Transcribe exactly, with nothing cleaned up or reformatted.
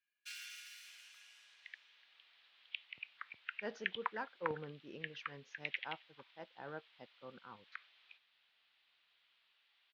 "That's a good luck omen," the Englishman said after the fat Arab had gone out.